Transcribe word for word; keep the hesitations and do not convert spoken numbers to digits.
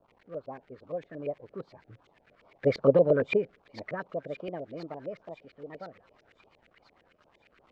za izboljšanje okusa. Prispodobo luči, na kratko prekina odnemba mesta, ki stoji na gori.